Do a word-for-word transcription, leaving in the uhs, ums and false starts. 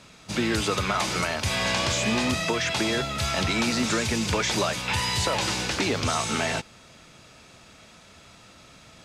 Beers of the mountain man. Smooth bush beer and easy drinking Busch Light. So, be a mountain man.